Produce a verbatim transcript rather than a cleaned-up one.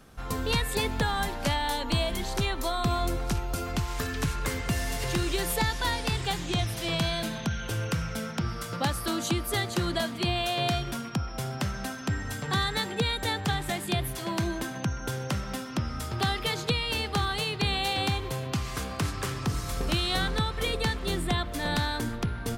Если только веришь в него, в чудеса поверь, как в детстве. Постучится чудо в дверь, она где-то по соседству. Только жди его и верь, и оно придет внезапно.